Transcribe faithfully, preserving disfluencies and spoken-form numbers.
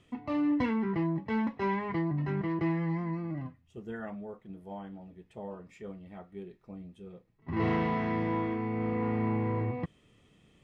So there I'm working the volume on the guitar and showing you how good it cleans up.